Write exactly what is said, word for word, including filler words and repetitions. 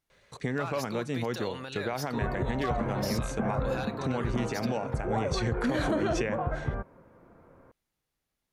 平时喝很多进口酒，酒标上面本身就有很多名词嘛，通过这期节目咱们也去科普一些。